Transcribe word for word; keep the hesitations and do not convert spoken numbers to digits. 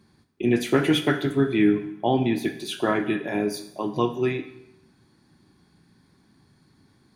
In its retrospective review, AllMusic described it as "a lovely